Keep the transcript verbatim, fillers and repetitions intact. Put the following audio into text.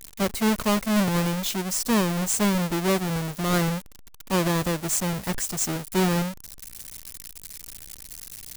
At two o'clock in the morning she was still in the same bewilderment of mind, or rather the same ecstasy of feeling.